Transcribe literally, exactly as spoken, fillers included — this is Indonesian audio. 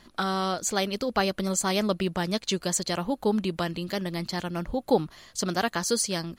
Uh, selain itu, upaya penyelesaian lebih banyak juga secara hukum dibandingkan dengan cara non-hukum. Sementara kasus yang